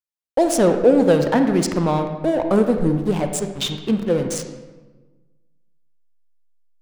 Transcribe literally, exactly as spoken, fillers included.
Also all those under his command or over whom he had sufficient influence.